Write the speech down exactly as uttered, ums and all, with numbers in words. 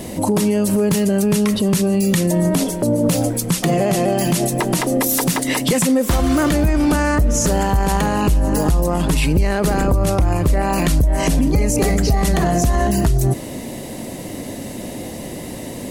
Cuya fuera la noche baile. Yeah. Ya se me fama me masa. Wawa, shinya bawa aka. Minyesi ya chana.